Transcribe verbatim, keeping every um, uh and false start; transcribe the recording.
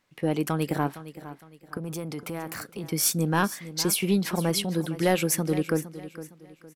Tu peux aller dans les graves. Comédienne de théâtre et de cinéma, j'ai suivi une formation de doublage au sein de l'école.